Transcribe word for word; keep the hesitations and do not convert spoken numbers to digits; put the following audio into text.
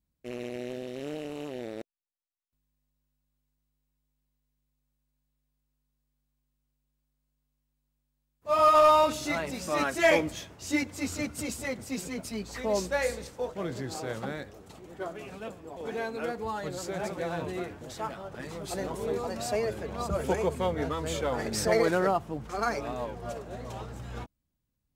Oh, shitty city! Shitty city, city, city, cunt. What did you say, mate? Go down the red line. What did you say to me? I didn't say anything. Sorry, fuck off on your mum's show. It's a raffle. All right.